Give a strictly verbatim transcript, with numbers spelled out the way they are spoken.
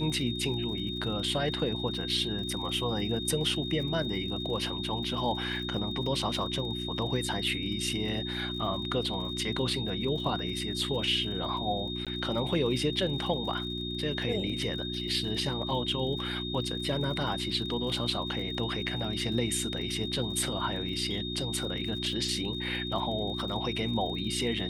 经济进入一个衰退，或者是怎么说呢，一个增速变慢的一个过程中之后，可能多多少少政府都会采取一些呃各种结构性的优化的一些措施，然后可能会有一些阵痛吧，这个可以理解的。其实像澳洲或者加拿大，其实多多少少可以都可以看到一些类似的一些政策，还有一些政策的一个执行，然后可能会给某一些人